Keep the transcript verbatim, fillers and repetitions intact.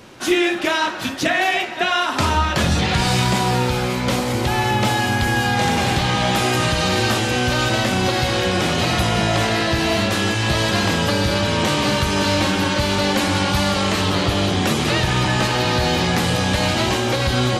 You got to take the hardest